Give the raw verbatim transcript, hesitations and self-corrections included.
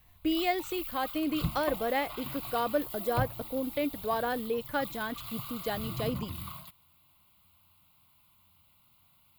पीऐल्लसी खातें दी हर ब'रै इक काबल अजाद अकौटेंट्ट द्वारा लेखा जांच कीती जानी चाहिदी।